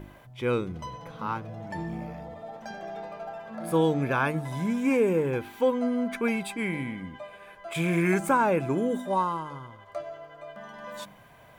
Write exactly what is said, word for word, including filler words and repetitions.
正堪眠。纵然一夜风吹去，只在芦花